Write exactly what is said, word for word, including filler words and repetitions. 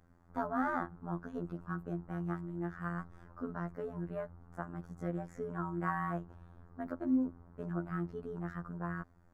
แต่ว่าหมอก็เห็นถึงความเปลี่ยนแปลงอย่างหนึ่งนะคะคุณบาสก็ยังเรียกสามารถที่จะเรียกชื่อน้องได้มันก็เป็นเป็นหนทางที่ดีนะคะคุณบาส